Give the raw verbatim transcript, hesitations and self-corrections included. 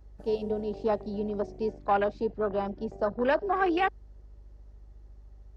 के इंडोनेशिया की university scholarship programme की सहूलत मुहैया